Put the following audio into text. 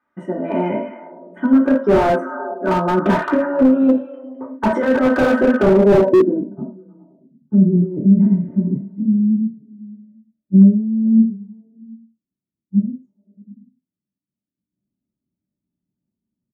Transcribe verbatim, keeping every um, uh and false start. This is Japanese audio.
ですね。その時は、まあ、逆に、あちら側からすると思いついてるのか、感じで見られたんですね。えー、